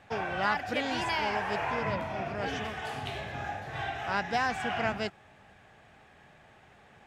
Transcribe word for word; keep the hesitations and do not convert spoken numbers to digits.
L-a prins cu o lovitură cu groșoc. Abia supraviețuiește.